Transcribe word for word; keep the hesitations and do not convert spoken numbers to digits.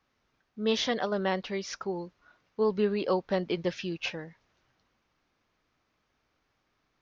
Mission Elementary School will be reopened in the future.